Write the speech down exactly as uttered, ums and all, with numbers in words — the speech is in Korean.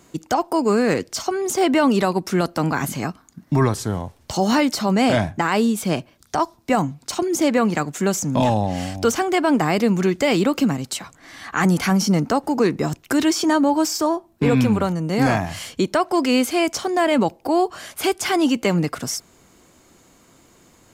이 떡국을 첨새병이라고 불렀던 거 아세요? 몰랐어요. 더할첨에 네. 나이새, 떡병, 첨새병이라고 불렀습니다. 어. 또 상대방 나이를 물을 때 이렇게 말했죠. 아니 당신은 떡국을 몇 그릇이나 먹었어? 이렇게 음. 물었는데요. 네. 이 떡국이 새해 첫날에 먹고 새 찬이기 때문에 그렇습니다.